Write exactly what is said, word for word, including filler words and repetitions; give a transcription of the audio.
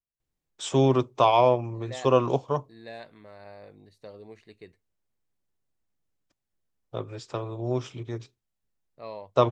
صورة طعام من لا. صورة لأخرى. لا، ما بنستخدموش لكده. ما بنستخدموش لكده. اه. طب